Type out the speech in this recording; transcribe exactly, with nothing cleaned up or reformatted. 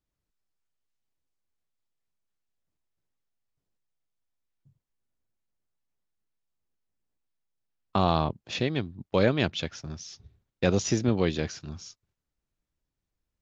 Aa, şey mi? Boya mı yapacaksınız? Ya da siz mi boyayacaksınız?